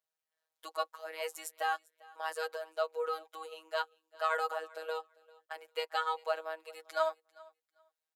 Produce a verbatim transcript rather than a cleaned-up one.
तुका खरेंच दिसता माझो धंदो बुडोवन तू हिंगा गाडो घालतलो आनी तेका हांव परवानगी दितलो?